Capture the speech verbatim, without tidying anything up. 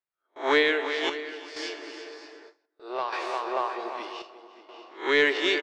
where his life will be, where he